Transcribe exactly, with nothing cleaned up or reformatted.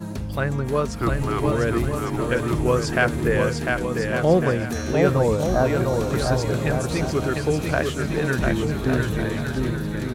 Plainly was, plainly was ready, and he was half dead, half dead. Only Leonora, Leonora persisted instincts with her full passion of energy.